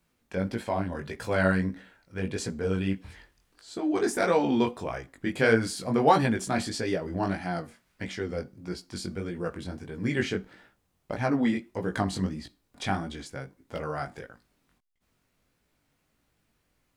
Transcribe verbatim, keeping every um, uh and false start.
identifying or declaring their disability. So what does that all look like? Because on the one hand, it's nice to say, yeah, we want to have, make sure that this disability represented in leadership, but how do we overcome some of these challenges that, that are out there?